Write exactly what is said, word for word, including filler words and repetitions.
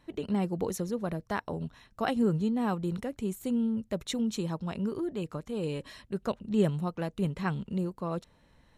Quyết định này của Bộ Giáo dục và Đào tạo có ảnh hưởng như nào đến các thí sinh tập trung chỉ học ngoại ngữ để có thể được cộng điểm hoặc là tuyển thẳng nếu có